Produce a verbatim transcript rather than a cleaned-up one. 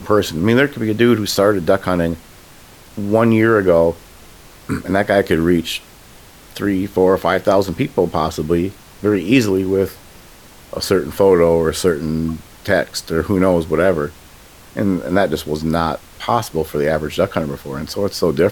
person. I mean, there could be a dude who started duck hunting one year ago, and that guy could reach three, four, or five thousand people possibly very easily with a certain photo or a certain text or who knows, whatever. And and that just was not possible for the average duck hunter before, and so it's so different.